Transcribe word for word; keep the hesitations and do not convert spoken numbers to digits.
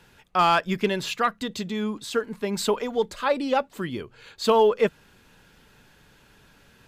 Uh, you can instruct it to do certain things, so it will tidy up for you. So if